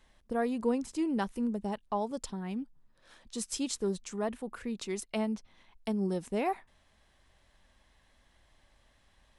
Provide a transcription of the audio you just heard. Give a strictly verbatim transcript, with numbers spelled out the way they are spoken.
But are you going to do nothing but that all the time? Just teach those dreadful creatures and, and live there?